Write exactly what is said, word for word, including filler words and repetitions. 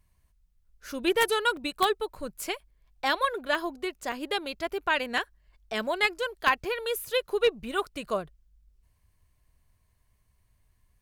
সুবিধাজনক বিকল্প খুঁজছে এমন গ্রাহকদের চাহিদা মেটাতে পারে না এমন একজন কাঠের মিস্ত্রি খুবই বিরক্তিকর।